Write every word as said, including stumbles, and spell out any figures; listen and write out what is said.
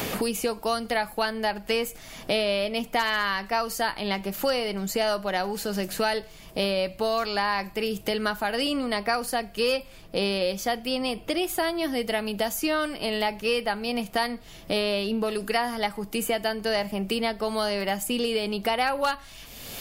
juicio contra Juan D'Artés eh, en esta causa en la que fue denunciado por abuso sexual eh, por la actriz Thelma Fardín, una causa que eh, ya tiene tres años de tramitación, en la que también están eh, involucradas la justicia tanto de Argentina como de Brasil y de Nicaragua.